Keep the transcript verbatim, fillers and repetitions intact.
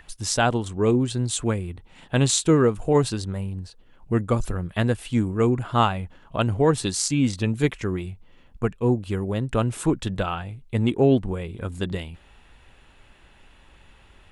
as the saddles rose and swayed, and a stir of horses' manes, where Guthrum and a few rode high on horses seized in victory, but Ogier went on foot to die in the old way of the Dane.